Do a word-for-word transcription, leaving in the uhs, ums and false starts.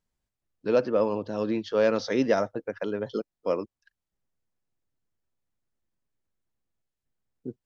دلوقتي بقى متهودين شويه، انا صعيدي على فكره، خلي بالك برضه.